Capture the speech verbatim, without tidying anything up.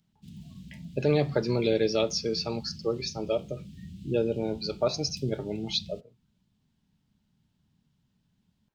Это необходимо для реализации самых строгих стандартов ядерной безопасности в мировом масштабе.